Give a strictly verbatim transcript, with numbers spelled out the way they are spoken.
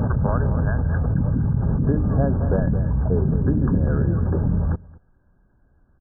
This has been a visionary